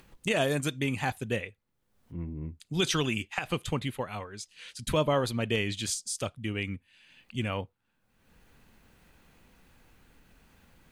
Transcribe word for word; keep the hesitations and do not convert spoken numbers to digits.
Yeah, it ends up being half the day. Mm-hmm. Literally half of twenty-four hours. So twelve hours of my day is just stuck doing, you know,